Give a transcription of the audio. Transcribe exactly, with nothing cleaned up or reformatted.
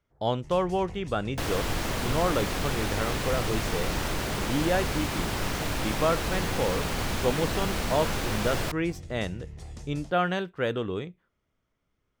অন্তঃৱৰ্তী বাণিজ্যত পুনৰ লক্ষ্য নিৰ্ধাৰণ কৰা হৈছে D I P T department for promotion of industries and internal ট্ৰেডলৈ